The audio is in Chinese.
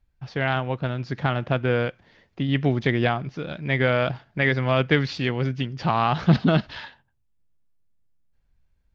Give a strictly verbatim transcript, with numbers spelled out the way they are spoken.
虽然我可能只看了他的第一部这个样子，那个那个什么，对不起，我是警察。